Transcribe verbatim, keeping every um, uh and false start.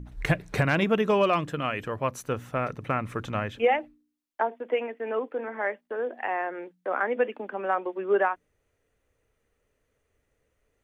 Can, can anybody go along tonight, or what's the uh, the plan for tonight? Yes, that's the thing. It's an open rehearsal, um, so anybody can come along, but we would ask